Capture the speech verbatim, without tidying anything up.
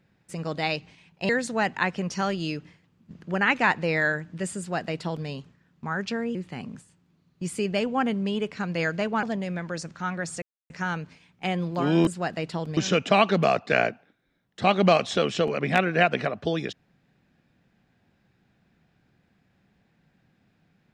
single day. And here's what I can tell you. When I got there, this is what they told me. Marjorie, do things. You see, they wanted me to come there. They wanted the new members of Congress to come and learn. Ooh. Is what they told me. So talk about that. Talk about, so, so I mean, how did it happen? They kind of pull you